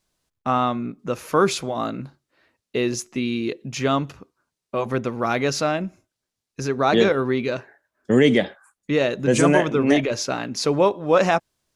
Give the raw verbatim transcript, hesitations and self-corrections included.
Um, the first one is the jump over the Riga sign. Is it Riga yeah. or Riga? Riga. Yeah, the Isn't jump over the ne- Riga sign. So what what happened